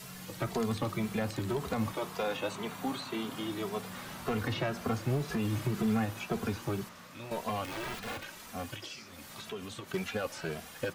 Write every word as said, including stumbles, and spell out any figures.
с такой высокой инфляцией? Вдруг там кто-то сейчас не в курсе или вот только сейчас проснулся и не понимает, что происходит? Ну, а, причины столь высокой инфляции – это